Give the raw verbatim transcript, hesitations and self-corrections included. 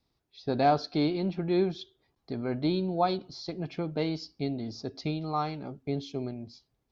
Sadowsky introduced the Verdine White signature bass in the Satin line of instruments.